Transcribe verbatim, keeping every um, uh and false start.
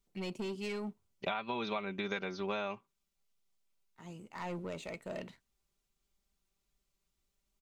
and they take you. Yeah, I've always wanted to do that as well. I I wish I could.